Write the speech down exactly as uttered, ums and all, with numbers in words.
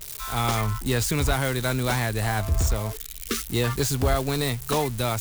Um, yeah, as soon as I heard it, I knew I had to have it. So, yeah, this is where I went in. Gold Dust.